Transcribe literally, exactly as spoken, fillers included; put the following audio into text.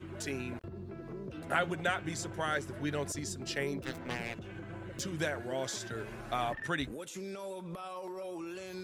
team. I would not be surprised if we don't see some change to that roster uh, pretty. What you know about rolling?